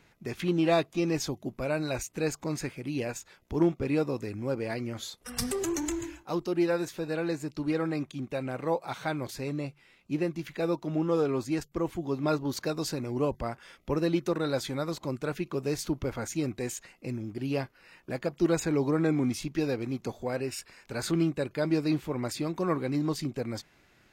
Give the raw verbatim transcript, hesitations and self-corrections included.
definirá quiénes ocuparán las tres consejerías por un periodo de nueve años. Autoridades federales detuvieron en Quintana Roo a Jano Sene, identificado como uno de los diez prófugos más buscados en Europa por delitos relacionados con tráfico de estupefacientes en Hungría. La captura se logró en el municipio de Benito Juárez, tras un intercambio de información con organismos internacionales.